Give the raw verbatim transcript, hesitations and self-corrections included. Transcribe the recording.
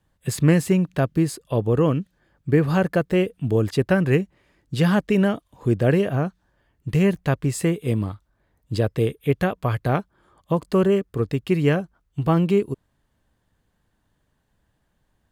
Smashing ᱛᱟᱹᱯᱤᱥ ᱟᱵᱚᱨᱚᱱ ᱵᱮᱣᱦᱟᱨ ᱠᱟᱛᱮ ᱵᱚᱞ ᱪᱮᱛᱟᱱ ᱨᱮ ᱡᱟᱦᱟᱸ ᱛᱤᱱᱟᱹᱜ ᱦᱩᱭᱫᱟᱲᱮᱭᱟᱜᱼᱟ ᱰᱷᱮᱨ ᱛᱟᱹᱯᱤᱥᱮ ᱮᱢᱟ, ᱡᱟᱛᱮ ᱮᱴᱟᱜ ᱯᱟᱦᱴᱟ ᱚᱠᱛᱚ ᱨᱮ ᱯᱨᱚᱛᱤᱠᱨᱤᱭᱟ ᱵᱟᱝᱮ ᱩᱫᱩᱜᱟ ᱾